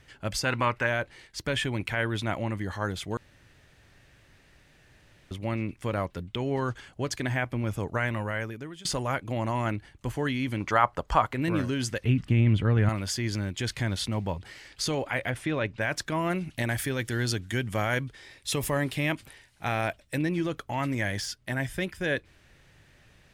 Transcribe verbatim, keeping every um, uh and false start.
upset about that, especially when Kyra's not one of your hardest work. One foot out the door. What's going to happen with Ryan O'Reilly? There was just a lot going on before you even drop the puck. And then right. you lose the eight games early on in the season, and it just kind of snowballed. So I, I feel like that's gone, and I feel like there is a good vibe so far in camp. Uh, and then you look on the ice, and I think that